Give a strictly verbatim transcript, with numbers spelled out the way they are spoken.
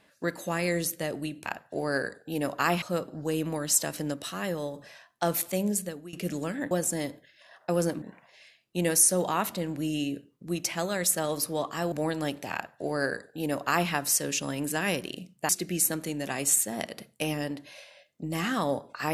requires that we, or, you know, I put way more stuff in the pile of things that we could learn. Wasn't, I wasn't, you know, so often we, we tell ourselves, well, I was born like that, or, you know, I have social anxiety. That's to be something that I said. And now I